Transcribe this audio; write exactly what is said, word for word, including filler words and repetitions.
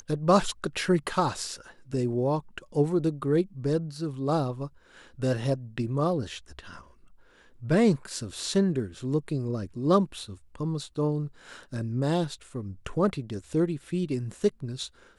At Boskatrekasa they walked over the great beds of lava that had demolished the town, banks of cinders looking like lumps of pumice stone and massed from twenty to thirty feet in thickness